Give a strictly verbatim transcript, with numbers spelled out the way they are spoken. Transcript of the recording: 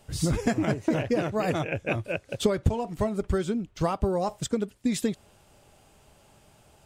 Yeah, right. So I pull up in front of the prison, drop her off. It's going to these things.